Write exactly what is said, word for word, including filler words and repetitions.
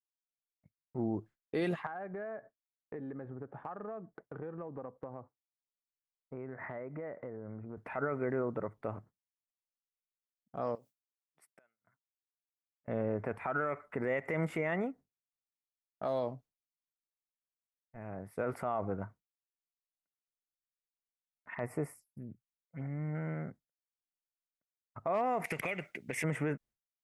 وايه الحاجة اللي مش بتتحرك غير لو ضربتها؟ ايه الحاجة اللي مش بتتحرك غير لو ضربتها؟ اه. استنى. اه تتحرك لا تمشي يعني. اه. آه سؤال صعب ده. حاسس. مم، اه افتكرت بس مش بت...